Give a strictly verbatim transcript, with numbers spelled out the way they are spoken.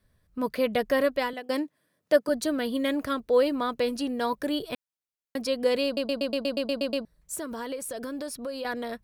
मूंखे ढकर पिया लॻनि त कुझु महीननि खां पोइ मां पंहिंजी नौकरी ऐं जे ॻरे संभाले सघंदुसि बि या न।